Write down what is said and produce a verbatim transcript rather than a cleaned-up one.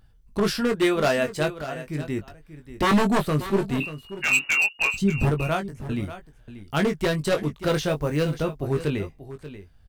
कृष्णदेवरायाच्या कारकिर्दीत तेलुगू संस्कृती ची भरभराट झाली आणि त्यांच्या उत्कर्षापर्यंत पोहोचले।